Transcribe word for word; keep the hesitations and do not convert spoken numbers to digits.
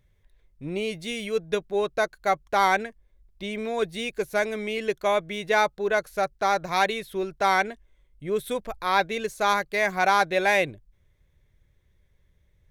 निजी युद्धपोतक कप्तान तिमोजीक सङ्ग मिल कऽ बीजापुरक सत्ताधारी सुल्तान यूसुफ आदिल शाहकेँ हरा देलनि।